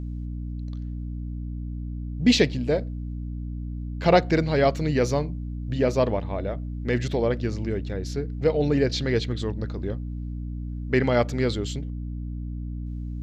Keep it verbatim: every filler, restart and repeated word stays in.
Bir şekilde karakterin hayatını yazan bir yazar var hala. Mevcut olarak yazılıyor hikayesi ve onunla iletişime geçmek zorunda kalıyor. Benim hayatımı yazıyorsun.